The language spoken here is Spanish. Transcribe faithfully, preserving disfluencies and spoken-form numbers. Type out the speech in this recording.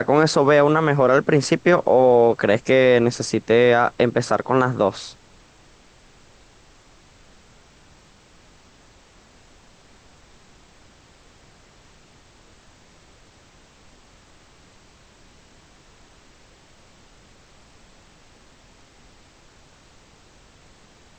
con eso vea una mejora al principio o crees que necesite ah, empezar con las dos?